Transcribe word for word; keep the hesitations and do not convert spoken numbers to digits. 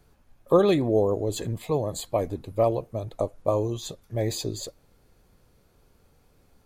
Early war was influenced by the development of bows, maces.